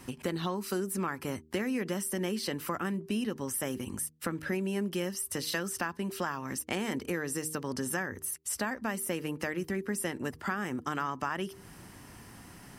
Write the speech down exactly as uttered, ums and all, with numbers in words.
Then Whole Foods Market. They're your destination for unbeatable savings. From premium gifts to show-stopping flowers and irresistible desserts. Start by saving thirty-three percent with Prime on all body...